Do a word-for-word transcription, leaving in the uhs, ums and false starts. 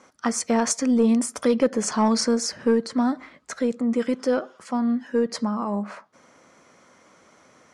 Als erste Lehnsträger des Hauses Hoethmar treten die Ritter von Hoethmar auf.